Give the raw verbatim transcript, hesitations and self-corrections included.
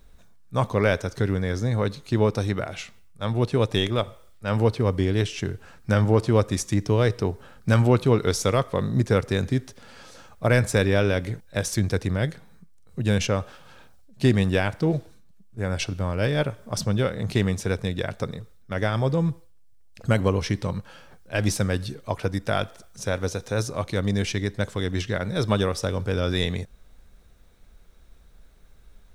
Na akkor lehetett körülnézni, hogy ki volt a hibás. Nem volt jó a tégla? Nem volt jó a béléscső? Nem volt jó a tisztítóajtó? Nem volt jól összerakva? Mi történt itt? A rendszer jelleg ezt szünteti meg, ugyanis a kéménygyártó, ilyen esetben a Leyer, azt mondja, én kéményt szeretnék gyártani. Megálmodom, megvalósítom, elviszem egy akkreditált szervezethez, aki a minőségét meg fogja vizsgálni. Ez Magyarországon például az é em i.